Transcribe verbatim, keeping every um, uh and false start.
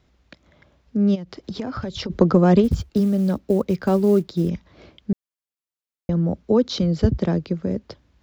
Нет, я хочу поговорить именно о экологии. Меня эта тема очень затрагивает.